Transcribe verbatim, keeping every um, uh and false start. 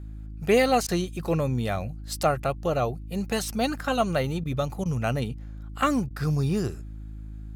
बे लासै इक'न'मियाव स्टार्टआपफोराव इनभेस्टमेन्ट खालामनायनि बिबांखौ नुनानै आं गोमोयो।